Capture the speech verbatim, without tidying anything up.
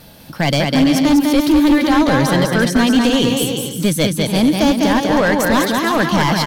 credit when you spend fifteen hundred dollars in the first ninety days. Visit PenFed dot org slash PowerCash